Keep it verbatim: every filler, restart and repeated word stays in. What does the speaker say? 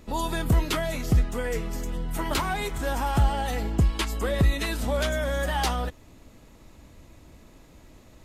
Moving from grace to grace, from height to high, spreading his word out.